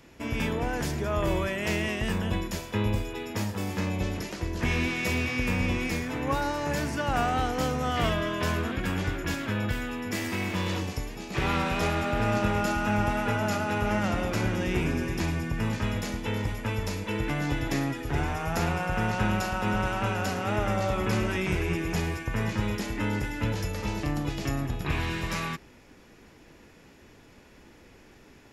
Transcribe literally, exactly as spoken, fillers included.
He was going. He was all alone. I believe. I believe.